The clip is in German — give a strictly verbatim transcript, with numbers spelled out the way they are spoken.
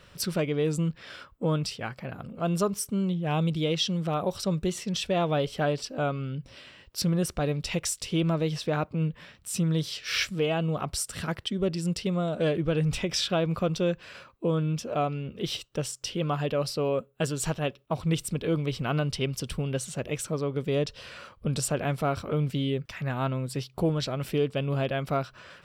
Zufall gewesen. Und ja, keine Ahnung. Ansonsten, ja, Mediation war auch so ein bisschen schwer, weil ich halt ähm, zumindest bei dem Textthema, welches wir hatten, ziemlich schwer nur abstrakt über diesen Thema, äh, über den Text schreiben konnte. Und ähm, ich das Thema halt auch so, also es hat halt auch nichts mit irgendwelchen anderen Themen zu tun, das ist halt extra so gewählt und das halt einfach irgendwie, keine Ahnung, sich komisch anfühlt, wenn du halt einfach